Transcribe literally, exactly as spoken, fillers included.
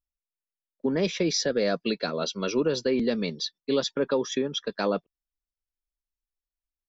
Conèixer i saber aplicar les mesures d'aïllaments i les precaucions que cal aplicar.